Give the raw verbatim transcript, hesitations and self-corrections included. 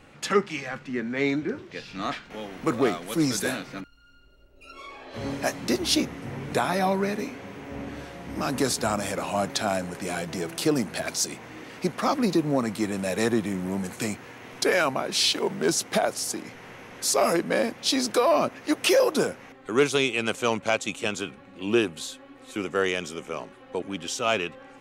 turkey after you named him? Guess not. Well, but wait, uh, freeze that. Uh, didn't she die already? I guess Donna had a hard time with the idea of killing Patsy. He probably didn't want to get in that editing room and think, damn, I sure miss Patsy. Sorry, man, she's gone. You killed her. Originally in the film, Patsy Kensit lives through the very ends of the film, but we decided